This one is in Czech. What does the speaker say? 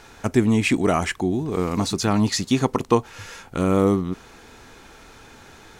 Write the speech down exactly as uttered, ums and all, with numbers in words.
aktivnější urážku na sociálních sítích a proto